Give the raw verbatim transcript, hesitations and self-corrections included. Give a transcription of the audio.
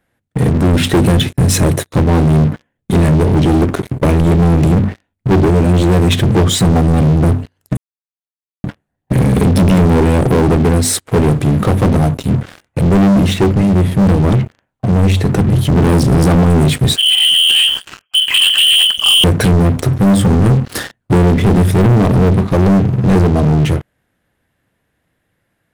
E, bu işte gerçekten sertifikamı alayım. İleride hocalık belgemi alayım. Bu öğrenciler işte boş zamanlarında e, gideyim oraya, orada biraz spor yapayım, kafa dağıtayım. E, böyle bir işletme hedefim de var. Ama işte tabii ki biraz zaman geçmesi. Yatırım yaptıktan sonra böyle bir hedeflerim var ama bakalım ne zaman olacak.